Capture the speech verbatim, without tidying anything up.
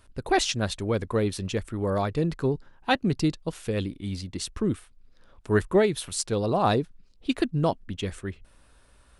The question as to whether Graves and Jeffrey were identical admitted of fairly easy disproof, for if Graves was still alive, he could not be Jeffrey.